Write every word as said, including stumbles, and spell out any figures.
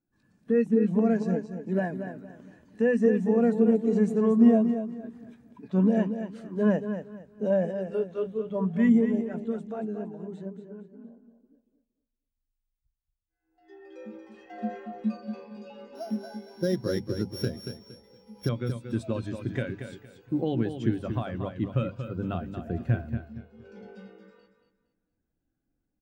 Τέσσερις φορές δηλαδή. Τέσσερις φορές τον έπιασε αστυνομία. Τον ναι, ναι, ναι, τον πήγαινε, αυτός πάλι δεν μπορούσε. Daybreak is at six. Teogas dislodges the goats, who always choose a high rocky perch for the night if they can.